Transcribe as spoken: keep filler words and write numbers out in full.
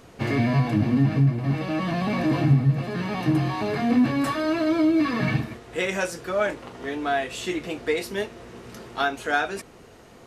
Hey, how's it going? You're in my shitty pink basement. I'm Travis.